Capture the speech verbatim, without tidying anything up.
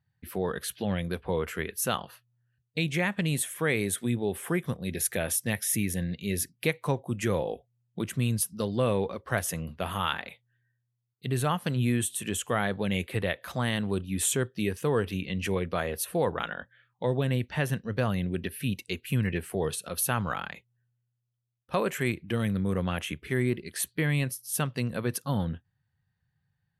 before exploring the poetry itself. A Japanese phrase we will frequently discuss next season is gekkokujo, which means the low oppressing the high. It is often used to describe when a cadet clan would usurp the authority enjoyed by its forerunner, or when a peasant rebellion would defeat a punitive force of samurai. Poetry during the Muromachi period experienced something of its own.